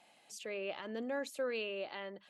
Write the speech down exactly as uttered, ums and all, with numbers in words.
and the nursery and